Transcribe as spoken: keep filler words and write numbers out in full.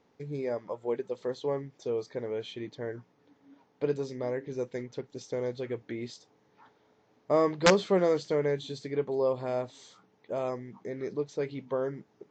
he um, avoided the first one, so it was kind of a shitty turn. But it doesn't matter because that thing took the Stone Edge like a beast. Um, goes for another Stone Edge just to get it below half, um, and it looks like he burned